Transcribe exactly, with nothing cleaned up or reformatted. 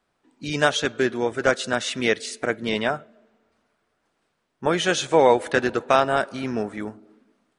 i nasze bydło wydać na śmierć z pragnienia? Mojżesz wołał wtedy do Pana i mówił: